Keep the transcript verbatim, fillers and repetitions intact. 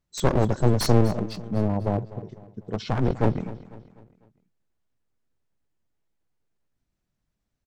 سواء لو دخلنا سينما أو شفناه مع بعض، ترشح لي فيلم إيه؟